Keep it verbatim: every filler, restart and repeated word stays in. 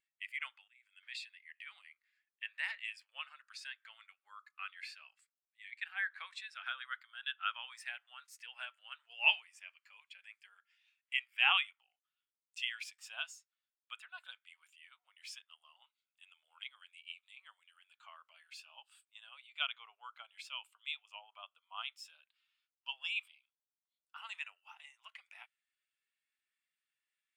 if you don't believe in the mission that you're doing. And that is one hundred percent going to work on yourself. You know, you can hire coaches. I highly recommend it. I've always had one, still have one. We'll always have a coach. I think they're invaluable to your success, but they're not going to be with you when you're sitting alone in the morning or in the evening or when you're in the car by yourself. You know, you got to go to work on yourself. For me, it was all about the mindset. Believing. I don't even know why. Looking back,